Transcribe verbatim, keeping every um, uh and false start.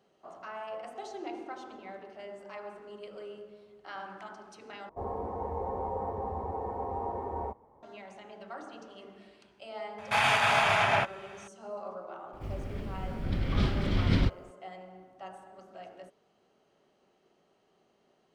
I, especially my freshman year, because I was immediately, um, not to toot my own year, so I made the varsity team, and I was so overwhelmed because we had classes, and that was like this